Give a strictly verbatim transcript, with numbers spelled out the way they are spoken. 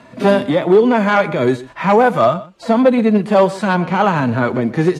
Uh, yeah, we all know how it goes. However, somebody didn't tell Sam Callahan how it went, because it's